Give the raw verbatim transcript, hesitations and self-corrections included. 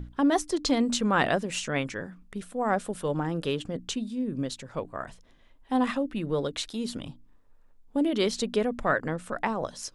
I must attend to my other stranger before I fulfill my engagement to you, Mister Hogarth, and I hope you will excuse me. When it is to get a partner for Alice.